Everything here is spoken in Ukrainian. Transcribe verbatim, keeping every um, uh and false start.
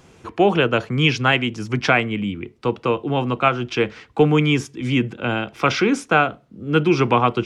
поглядах, ніж навіть звичайні ліві. Тобто, умовно кажучи, комуніст від е, фашиста не дуже багато